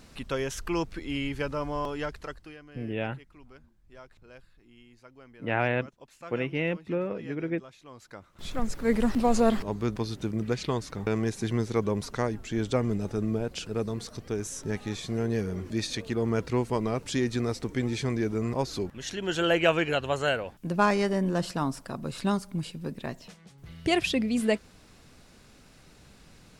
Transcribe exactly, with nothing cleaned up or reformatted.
To jest klub i wiadomo, jak traktujemy yeah. takie kluby, jak Lech i Zagłębie. Ja, por ejemplo, yo creo que dla Śląska. Śląsk wygra dwa zero. Oby pozytywny dla Śląska. My jesteśmy z Radomska i przyjeżdżamy na ten mecz. Radomsko to jest jakieś, no nie wiem, dwieście kilometrów, ona przyjedzie na sto pięćdziesiąt jeden osób. Myślimy, że Legia wygra dwa zero. dwa jeden dla Śląska, bo Śląsk musi wygrać. Pierwszy gwizdek.